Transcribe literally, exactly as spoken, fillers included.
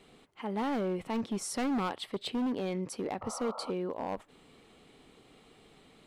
Hello, thank you so much for tuning in to episode two of